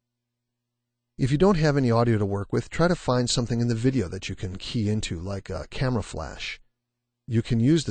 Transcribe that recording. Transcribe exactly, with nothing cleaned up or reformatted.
If you don't have any audio to work with, try to find something in the video that you can key into, like a camera flash. You can use the